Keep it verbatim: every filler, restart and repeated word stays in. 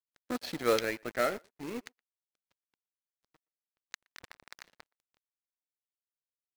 Dat ziet er wel redelijk uit. Hm?